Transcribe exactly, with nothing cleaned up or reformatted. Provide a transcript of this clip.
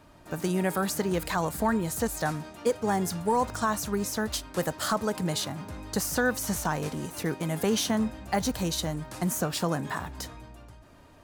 of the University of California system, it blends world-class research with a public mission to serve society through innovation, education, and social impact.